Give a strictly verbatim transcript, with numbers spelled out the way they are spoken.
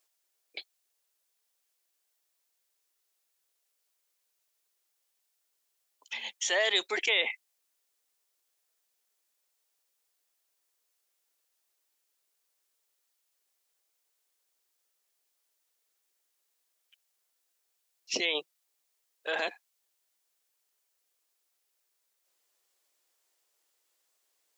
Sério? Por quê? Sim. Aham.